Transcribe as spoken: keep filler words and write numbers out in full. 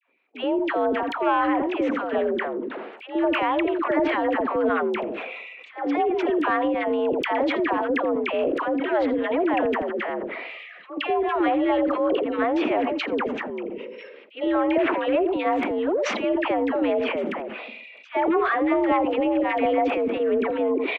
దీంతో తక్కువ ఆహారం తీసుకోగలుగుతాం. దీనిలో క్యాలరీ కూడా చాలా తక్కువగా ఉంటాయి. సబ్జా గింజల పానీయాన్ని తరచూ తాగుతూ ఉంటే కొద్ది రోజుల్లోనే బరువు తగ్గుతారు. ముఖ్యంగా మహిళలకు ఇది మంచి ఎఫెక్ట్ చూపిస్తుంది. దీనిలో ఉండే ఫోలేట్, నియాసిన్లు స్త్రీలకు ఎంతో మేలు చేస్తాయి. చర్మం అందంగా నిగనిగలాడేలా చేసే విటమిన్